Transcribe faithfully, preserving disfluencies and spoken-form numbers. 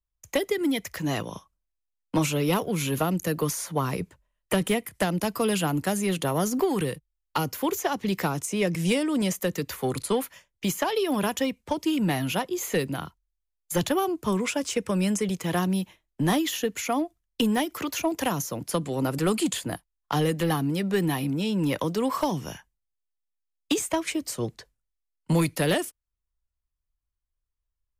Wtedy mnie tknęło. Może ja używam tego swipe, tak jak tamta koleżanka zjeżdżała z góry, a twórcy aplikacji, jak wielu niestety twórców, pisali ją raczej pod jej męża i syna. Zaczęłam poruszać się pomiędzy literami najszybszą i najkrótszą trasą, co było nawet logiczne, ale dla mnie bynajmniej nieodruchowe. I stał się cud. Mój telefon